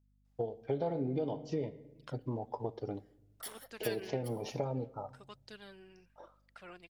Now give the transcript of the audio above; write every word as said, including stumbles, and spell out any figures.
뭐 별다른 의견 없지? 하긴 뭐 그것들은 계획 그것들은 세우는 거 싫어하니까. 그것들은 그러니까